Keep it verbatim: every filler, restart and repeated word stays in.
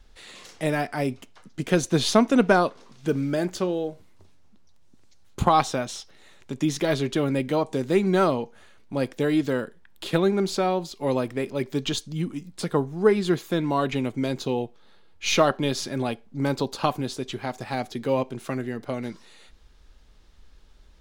And I, I because there's something about the mental process that these guys are doing. They go up there, they know like they're either killing themselves or like they like they just you it's like a razor thin margin of mental sharpness and like mental toughness that you have to have to go up in front of your opponent